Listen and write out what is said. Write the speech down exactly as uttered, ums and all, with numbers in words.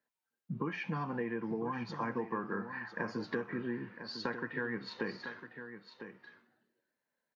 Bush nominated Lawrence Eagleburger as his Deputy Secretary of State.